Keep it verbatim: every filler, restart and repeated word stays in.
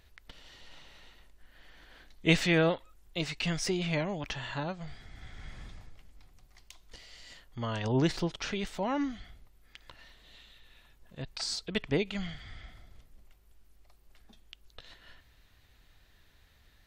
If you if you can see here what I have, my little tree farm. It's a bit big.